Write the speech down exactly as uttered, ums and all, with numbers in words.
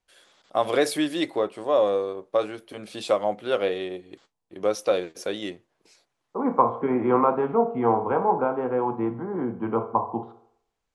Un vrai suivi, quoi, tu vois, euh, pas juste une fiche à remplir et, et basta, et ça y est. Oui, parce qu'il y en a des gens qui ont vraiment galéré au début de leur parcours